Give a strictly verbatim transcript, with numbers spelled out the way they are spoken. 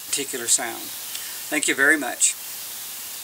particular sound. Thank you very much.